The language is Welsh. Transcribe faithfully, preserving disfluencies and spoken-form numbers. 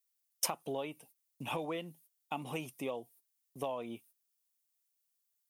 Tabloid, nhywyn, amhleidiol, ddoe.